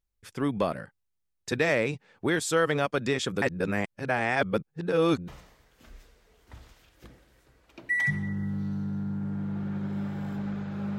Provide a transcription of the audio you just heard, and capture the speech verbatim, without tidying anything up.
through butter. Today, we're serving up a dish of the